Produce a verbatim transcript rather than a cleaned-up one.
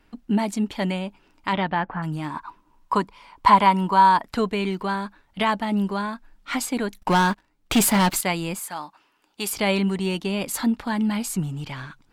맞은편에 아라바 광야, 곧 바란과 도벨과 라반과 하세롯과 디사합 사이에서 이스라엘 무리에게 선포한 말씀이니라.